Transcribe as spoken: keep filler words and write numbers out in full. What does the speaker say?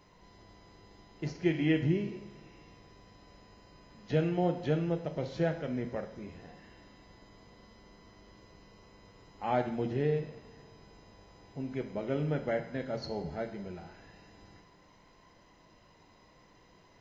इसके लिए भी जन्मों जन्म तपस्या करनी पड़ती है। आज मुझे उनके बगल में बैठने का सौभाग्य मिला है।